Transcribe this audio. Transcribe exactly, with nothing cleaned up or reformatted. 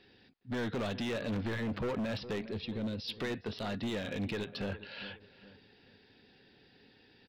very good idea and a very important aspect if you're going to spread this idea and get it to